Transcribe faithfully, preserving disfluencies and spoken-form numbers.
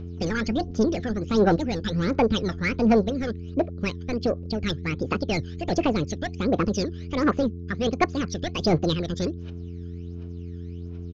Tỉnh Long An cho biết chín địa phương vùng xanh gồm các huyện Thạnh Hóa, Tân Thạnh, Mộc Hóa, Tân Hưng, Vĩnh Hưng, Đức Huệ, Tân Trụ, Châu Thành và thị xã Kiến Tường sẽ tổ chức khai giảng trực tiếp sáng mười tám tháng chín. Sau đó học sinh, học viên các cấp sẽ học trực tiếp tại trường từ ngày hai mươi tháng chín.